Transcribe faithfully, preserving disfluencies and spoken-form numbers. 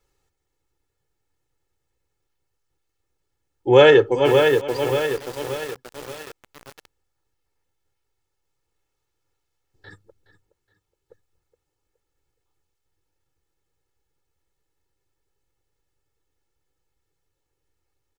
Ouais, il y a pas mal, ouais, il y a pas mal, ouais, il y a pas mal, ouais, il y a pas mal, ouais.